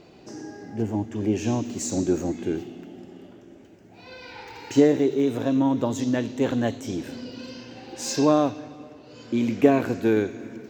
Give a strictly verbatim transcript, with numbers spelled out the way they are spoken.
devant tous les gens qui sont devant eux. Pierre est vraiment dans une alternative. Soit il garde